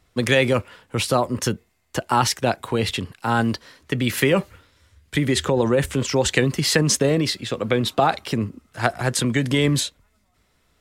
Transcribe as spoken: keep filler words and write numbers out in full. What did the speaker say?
McGregor who are starting to, to ask that question. And to be fair, previous caller referenced Ross County. Since then he's, he sort of bounced back and ha- had some good games,